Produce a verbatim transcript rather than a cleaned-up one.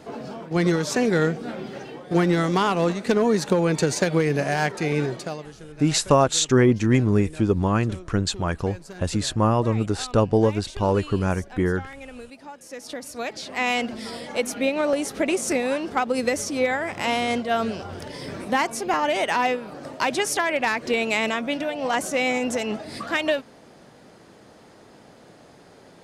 When you're a singer, when you're a model, you can always go into segue into acting and television. These thoughts strayed dreamily through the mind of Prince Michael as he smiled under the stubble of his polychromatic beard. Sister Switch, and it's being released pretty soon, probably this year, and um, that's about it. I I just started acting, and I've been doing lessons and kind of